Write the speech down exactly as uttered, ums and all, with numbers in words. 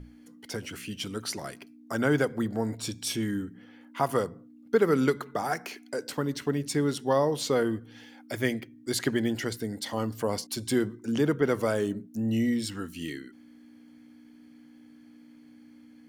potential future looks like. I know that we wanted to have a bit of a look back at twenty twenty-two as well. So I think this could be an interesting time for us to do a little bit of a news review.